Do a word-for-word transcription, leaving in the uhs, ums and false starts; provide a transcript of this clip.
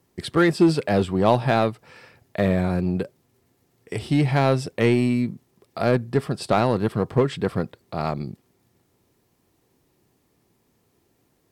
experiences, as we all have, and he has a a different style, a different approach, a different um,